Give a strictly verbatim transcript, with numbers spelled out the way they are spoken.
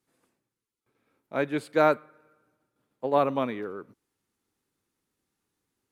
I just got a lot of money, or